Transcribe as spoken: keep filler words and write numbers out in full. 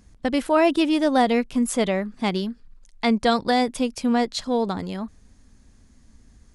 But before I give you the letter, consider, Hetty, and don't let it take too much hold on you.